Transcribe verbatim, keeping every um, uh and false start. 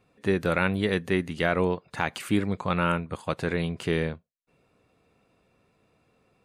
دارن یه عده دیگر رو تکفیر میکنن به خاطر اینکه